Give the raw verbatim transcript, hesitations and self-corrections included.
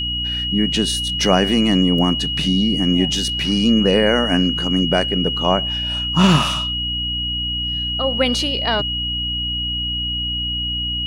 You're just driving and you want to pee and you're just peeing there and coming back in the car. Ah. Oh, when she... Uh